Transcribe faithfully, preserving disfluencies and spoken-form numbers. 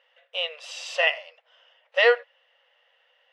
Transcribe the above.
insane. They're